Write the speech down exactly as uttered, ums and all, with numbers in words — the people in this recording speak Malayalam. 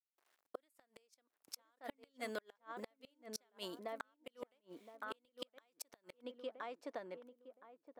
ഒരു സന്ദേശം ജാർഖണ്ഡിൽ നിന്നുള്ള നവീൻ ചമി ആപ്പിലൂടെ എനിക്ക് അയച്ചു തന്നി എനിക്ക് അയച്ചു തന്നി എനിക്ക് അയച്ചു